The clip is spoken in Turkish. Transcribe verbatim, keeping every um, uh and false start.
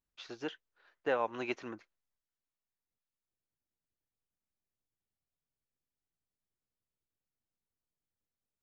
yapmışızdır. Devamını getirmedik.